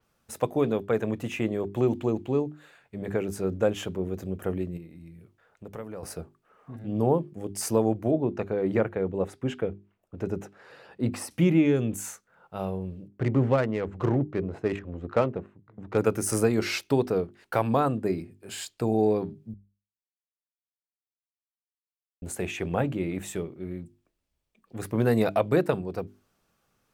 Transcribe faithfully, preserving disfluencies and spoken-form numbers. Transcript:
спокойно по этому течению плыл, плыл, плыл, и, мне кажется, дальше бы в этом направлении и направлялся. Mm-hmm. Но вот, слава богу, такая яркая была вспышка, вот этот experience э, пребывания в группе настоящих музыкантов, когда ты создаешь что-то командой, что настоящая магия, и все. И воспоминания об этом, вот об